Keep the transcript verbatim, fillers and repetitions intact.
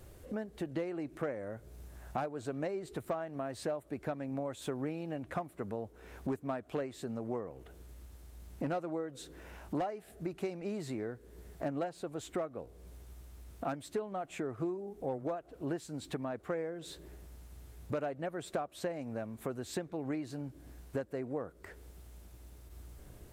To daily prayer, I was amazed to find myself becoming more serene and comfortable with my place in the world. In other words, life became easier and less of a struggle. I'm still not sure who or what listens to my prayers, but I'd never stop saying them for the simple reason that they work.